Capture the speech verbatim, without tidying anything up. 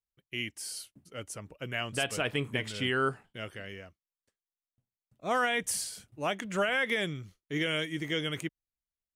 eight at some point announced. That's I think next the, year. Okay, yeah. All right, Like a Dragon. Are you gonna? You think you're gonna keep